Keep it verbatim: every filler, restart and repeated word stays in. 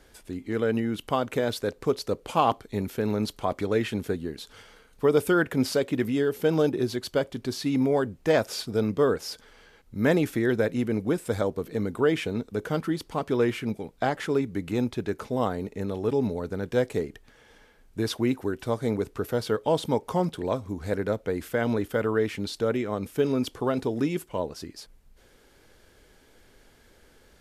the Yle News podcast that puts the pop in Finland's population figures. For the third consecutive year, Finland is expected to see more deaths than births. Many fear that even with the help of immigration, the country's population will actually begin to decline in a little more than a decade. This week, we're talking with Professor Osmo Kontula, who headed up a Family Federation study on Finland's parental leave policies.